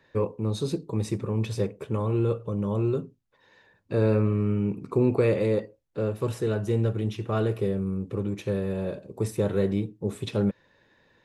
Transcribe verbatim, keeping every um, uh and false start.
Io non so se- come si pronuncia, se è Knoll o Knoll. Ehm, comunque è eh, forse l'azienda principale che mm, produce questi arredi ufficialmente.